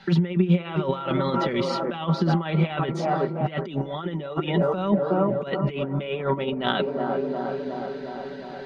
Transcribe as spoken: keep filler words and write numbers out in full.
maybe have, a lot of military spouses might have, it's that they want to know the info, but they may or may not